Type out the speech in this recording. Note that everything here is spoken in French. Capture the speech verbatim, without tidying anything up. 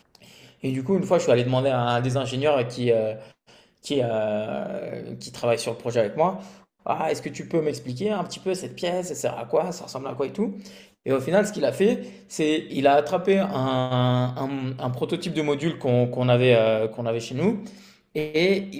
Et du coup, une fois, je suis allé demander à un des ingénieurs qui, euh, qui, euh, qui travaille sur le projet avec moi, ah, est-ce que tu peux m'expliquer un petit peu cette pièce, ça sert à quoi, ça ressemble à quoi et tout. Et au final, ce qu'il a fait, c'est il a attrapé un, un- un prototype de module qu'on qu'on avait, euh, qu'on avait chez nous et